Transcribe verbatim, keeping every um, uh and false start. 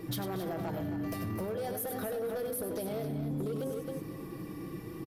क्षमा न कर पाए। घोड़े अक्सर खड़े होकर ही सोते हैं, लेकिन